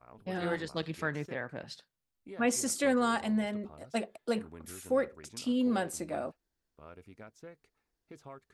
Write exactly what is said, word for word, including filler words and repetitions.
Yeah. We were just looking for a new therapist. My sister-in-law, and then like like fourteen months ago. But if he got sick, his heart